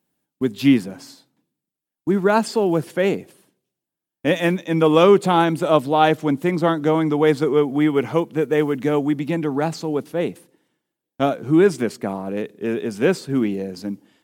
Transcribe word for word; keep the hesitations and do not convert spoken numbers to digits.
with Jesus. We wrestle with faith. In, in the low times of life, when things aren't going the ways that we would hope that they would go, we begin to wrestle with faith. Uh, who is this God? Is this who he is? And